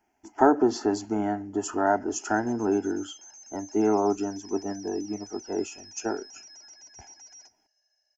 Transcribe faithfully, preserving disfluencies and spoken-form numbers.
Its purpose has been described as training leaders and theologians within the Unification Church.